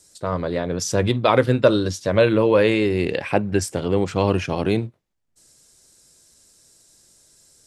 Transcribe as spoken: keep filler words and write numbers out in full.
استعمل يعني، بس هجيب، عارف انت الاستعمال اللي هو ايه، حد استخدمه شهر شهرين.